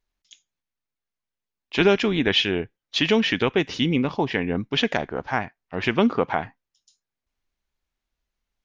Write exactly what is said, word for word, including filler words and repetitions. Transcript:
值得注意的是，其中许多被提名的候选人不是改革派，而是温和派。